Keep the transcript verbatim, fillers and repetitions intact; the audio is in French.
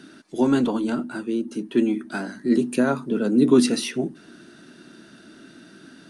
Romain Doria avait été tenu à l'écart de la négociation.